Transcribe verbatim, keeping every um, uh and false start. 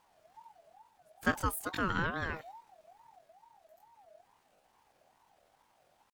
Statistical error.